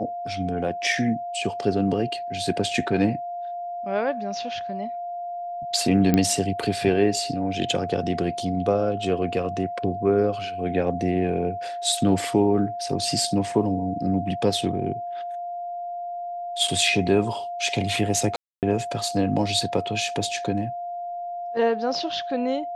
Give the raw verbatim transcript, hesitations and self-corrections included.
Bon, je me la tue sur Prison Break. Je sais pas si tu connais. Ouais, ouais, bien sûr, je connais. C'est une de mes séries préférées. Sinon, j'ai déjà regardé Breaking Bad, j'ai regardé Power, j'ai regardé euh, Snowfall. Ça aussi, Snowfall, on on n'oublie pas ce, ce chef-d'œuvre. Je qualifierais ça comme chef-d'œuvre personnellement. Je sais pas toi, je sais pas si tu connais. Euh, bien sûr, je connais.